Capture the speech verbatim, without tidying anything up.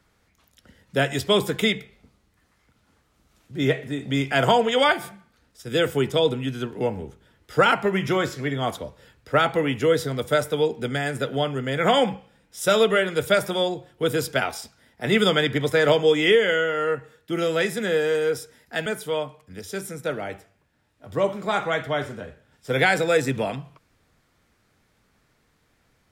that you're supposed to keep, be, be at home with your wife. So therefore he told him, you did the wrong move. Proper rejoicing, reading article. Proper rejoicing on the festival demands that one remain at home, celebrating the festival with his spouse. And even though many people stay at home all year due to the laziness and mitzvah, in this instance they're right. A broken clock right twice a day. So the guy's a lazy bum.